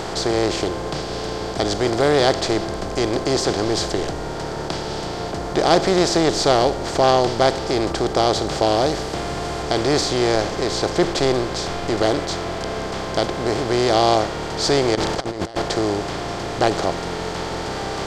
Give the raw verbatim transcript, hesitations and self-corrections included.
Association that has been very active in the Eastern Hemisphere. The I P C C itself found back in two thousand five, and this year it's the fifteenth event that we are seeing it coming back to Bangkok.